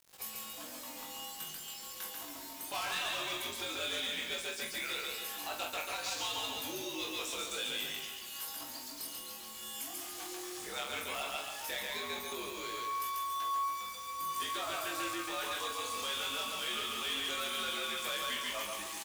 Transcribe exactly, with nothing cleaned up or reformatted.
झालेली विकासाची चित्र आता प्रकाशमान दूर पसरत चालली आहे. ग्रामीण भागात टँकर करतोय. एका अर्थासाठी महिलांना मैल मैल करावे लागणारे पायपीट